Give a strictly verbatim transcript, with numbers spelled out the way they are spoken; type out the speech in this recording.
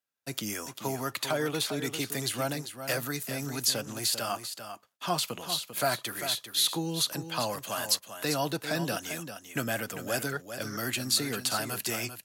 like you, who work tirelessly to keep things running, everything would suddenly stop. Hospitals, factories, schools, and power plants, they all depend on you. No matter the weather, emergency, or time of day,